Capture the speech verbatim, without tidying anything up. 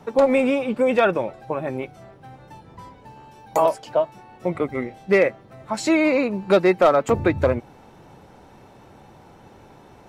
これ右行く道あると思う。この辺に。この隙か？オッケーオッケーオッケー。で、橋が出たらちょっと行ったら、